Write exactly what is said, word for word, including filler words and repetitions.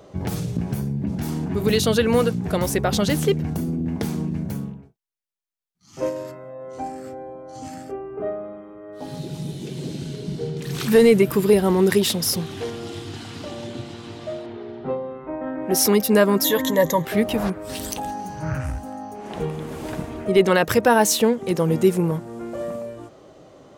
Vous voulez changer le monde? Commencez par changer de slip. Venez découvrir un monde riche en sons. Le son est une aventure qui n'attend plus que vous. Il est dans la préparation et dans le dévouement.